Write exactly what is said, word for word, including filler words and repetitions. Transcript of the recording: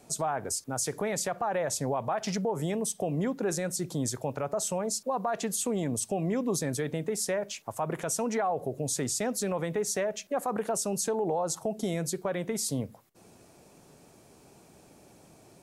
vagas. Na sequência, aparecem o abate de bovinos, com mil trezentos e quinze contratações, o abate de suínos, com mil duzentos e oitenta e sete, a fabricação de álcool, com seiscentos e noventa e sete e a fabricação de celulose, com quinhentos e quarenta e cinco.